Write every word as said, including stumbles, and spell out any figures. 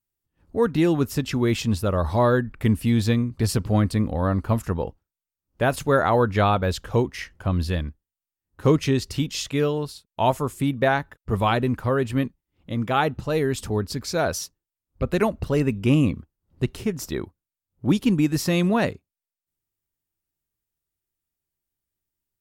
or deal with situations that are hard, confusing, disappointing, or uncomfortable. That's where our job as coach comes in. Coaches teach skills, offer feedback, provide encouragement, and guide players toward success. But they don't play the game. The kids do. We can be the same way.